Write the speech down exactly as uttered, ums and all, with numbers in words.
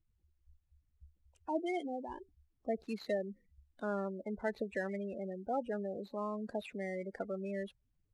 I didn't know that. Like you said, um, in parts of Germany and in Belgium, it was long customary to cover mirrors